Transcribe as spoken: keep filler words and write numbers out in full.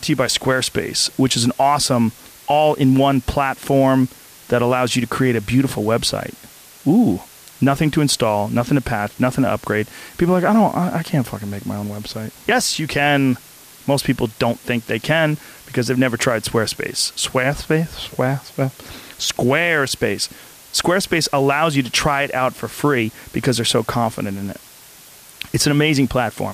to you by Squarespace, which is an awesome all-in-one platform that allows you to create a beautiful website. Ooh, nothing to install, nothing to patch, nothing to upgrade. People are like, I don't, I can't fucking make my own website. Yes, you can. Most people don't think they can because they've never tried Squarespace. Squarespace? Squarespace? Squarespace. Squarespace allows you to try it out for free because they're so confident in it. It's an amazing platform.